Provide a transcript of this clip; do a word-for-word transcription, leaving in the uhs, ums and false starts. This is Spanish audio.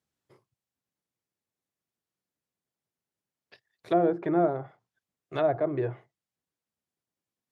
Claro, es que nada, nada cambia.